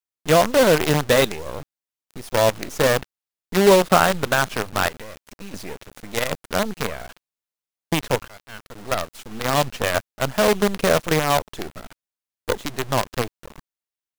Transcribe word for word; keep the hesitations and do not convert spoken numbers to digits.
Yonder in Belial, he suavely said, you will find the matter of my death easier to forget than here. He took her hat and gloves from the armchair and held them carefully out to her, but she did not take them.